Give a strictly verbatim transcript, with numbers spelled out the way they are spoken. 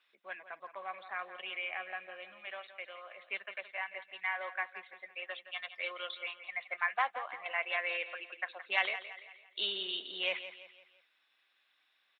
Bueno, tampoco vamos a aburrir eh, hablando de números, pero es cierto que se han destinado casi sesenta y dos millones de euros en, en este mandato, en el área de políticas sociales, y, y es